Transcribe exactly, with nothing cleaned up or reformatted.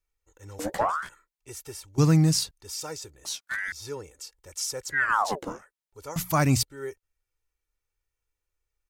and overcomes them. It's this willingness, decisiveness, resilience that sets Marines apart. With our fighting spirit,